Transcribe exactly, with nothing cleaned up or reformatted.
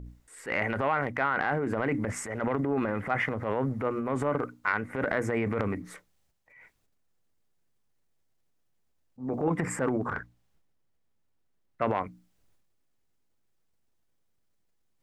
بس احنا طبعا هنتكلم عن اهلي وزمالك، بس احنا برضو ما ينفعش نتغاضى النظر عن فرقه زي بيراميدز بقوه الصاروخ. طبعا.